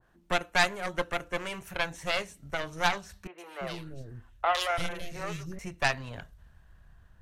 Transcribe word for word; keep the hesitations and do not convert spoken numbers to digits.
Pertany al departament francès dels Alts Pirineus, a la regió d'Occitània.